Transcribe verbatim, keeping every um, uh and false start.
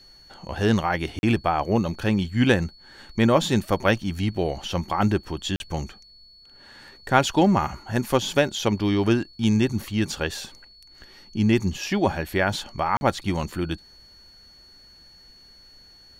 og havde en række hellebarer rundt omkring i Jylland, men også en fabrik i Viborg, som brændte på et tidspunkt. Karl Skomar, han forsvandt, som du jo ved, i nitten fireogtres. I nitten syvoghalvfjerds var arbejdsgiveren flyttet